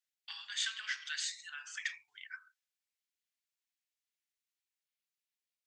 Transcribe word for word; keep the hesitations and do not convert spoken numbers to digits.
哦，那香蕉是不是在新西兰非常贵呀？